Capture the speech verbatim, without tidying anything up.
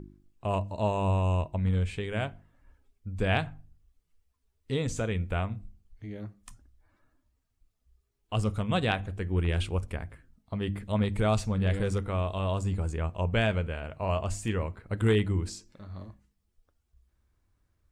a, a, a minőségre, de én szerintem igen. azok a nagy árkategóriás vodkák, amik, amikre azt mondják, igen. hogy azok a, a, az igazi, a Belvedere, a, a Ciroc, a Grey Goose. Aha.